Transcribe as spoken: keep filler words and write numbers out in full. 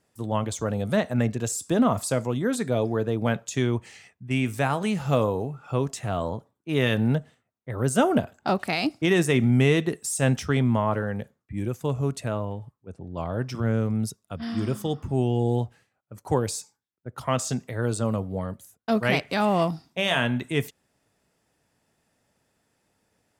the longest running event. And they did a spinoff several years ago where they went to the Valley Ho Hotel in Arizona. Okay. It is a mid-century modern, beautiful hotel with large rooms, a beautiful pool, of course, the constant Arizona warmth. Okay. Right? Oh. And if